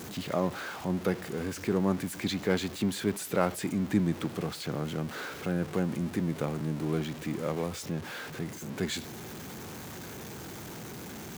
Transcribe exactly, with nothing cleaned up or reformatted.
A on tak hezky romanticky říká, že tím svět ztrácí intimitu prostě, no, že on pro ně pojem intimita hodně důležitý a vlastně, tak, takže